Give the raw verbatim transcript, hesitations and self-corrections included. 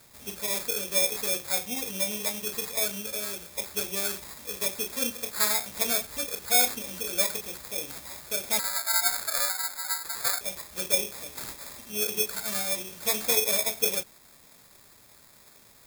because uh, there is a taboo in many languages on, uh, of the word uh, that you couldn't, uh, cannot put a person into a locative case. So it's not the date case. You, you, uh, you can say uh, of the word